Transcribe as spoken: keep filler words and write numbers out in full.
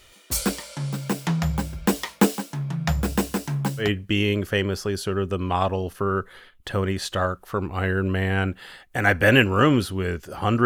Wade being famously sort of the model for Tony Stark from Iron Man. And I've been in rooms with hundreds